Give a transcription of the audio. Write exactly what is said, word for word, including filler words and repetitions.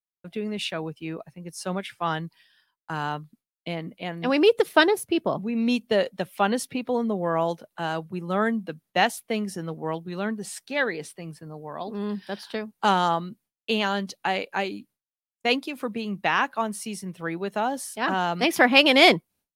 doing this show with you. I think it's so much fun. Um, and, and, and we meet the funnest people. We meet the, the funnest people in the world. Uh, we learn the best things in the world. We learn the scariest things in the world. Mm, that's true. Um, and I, I thank you for being back on season three with us. Yeah. Um, thanks for hanging in.